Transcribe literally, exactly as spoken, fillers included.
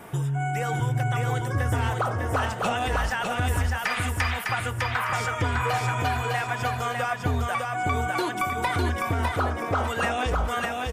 Deluca tá muito pesado, pesado. Vai rajado, vai rajado. Eu como faz, eu como faz, eu como faz. A mulher vai jogando a bunda, a bunda. Onde fica, onde fica. A mulher vai jogando.